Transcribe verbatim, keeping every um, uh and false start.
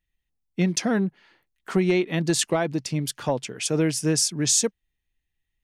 in turn, create and describe the team's culture. So there's this reciprocal